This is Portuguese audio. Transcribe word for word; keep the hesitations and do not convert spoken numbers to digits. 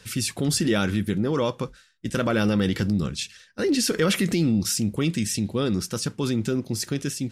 difícil conciliar viver na Europa e trabalhar na América do Norte. Além disso, eu acho que ele tem cinquenta e cinco anos, tá se aposentando com cinquenta e cinco